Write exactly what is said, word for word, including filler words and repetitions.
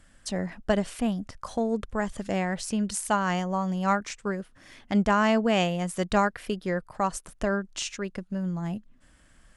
but a faint, cold breath of air seemed to sigh along the arched roof and die away as the dark figure crossed the third streak of moonlight.